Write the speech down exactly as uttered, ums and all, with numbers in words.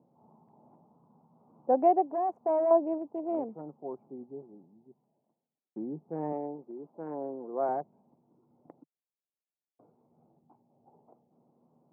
Go get a glass fella, give it to him. I'm trying to force feed you. You just do your thing, do your thing, relax.